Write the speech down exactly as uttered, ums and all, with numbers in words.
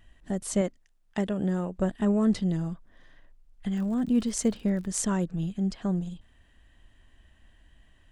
That's it. I don't know, but I want to know. And I want you to sit here beside me and tell me.